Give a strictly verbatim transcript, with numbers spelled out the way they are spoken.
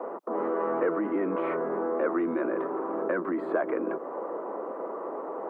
Every inch, every minute, every second.